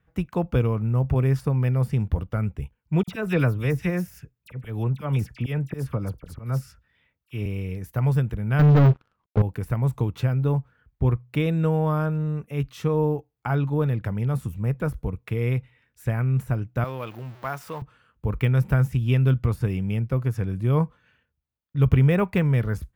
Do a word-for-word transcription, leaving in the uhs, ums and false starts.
pero no por eso menos importante. Muchas de las veces que pregunto a mis clientes o a las personas que estamos entrenando o que estamos coachando, ¿por qué no han hecho algo en el camino a sus metas? ¿Por qué se han saltado algún paso? ¿Por qué no están siguiendo el procedimiento que se les dio? Lo primero que me, res-